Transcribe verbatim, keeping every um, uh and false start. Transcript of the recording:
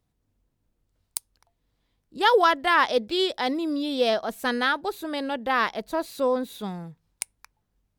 Yawa da a ɛdi anim yi yɛ Ɔsannaa Bosome no da a ɛtɔ so nson.